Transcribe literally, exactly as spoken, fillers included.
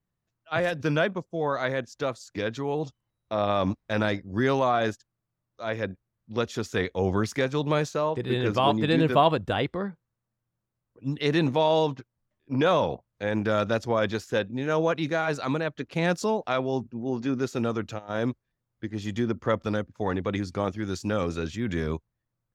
I had the night before I had stuff scheduled, um, and I realized I had, let's just say, overscheduled myself. Did it involve? Did it involve the, a diaper? It involved no, and uh, that's why I just said, you know what, you guys, I'm gonna have to cancel. I will. We'll do this another time, because you do the prep the night before. Anybody who's gone through this knows, as you do,